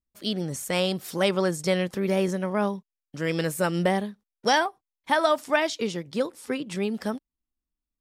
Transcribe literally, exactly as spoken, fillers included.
eating the same flavorless dinner three days in a row? Dreaming of something better? Well, HelloFresh is your guilt-free dream come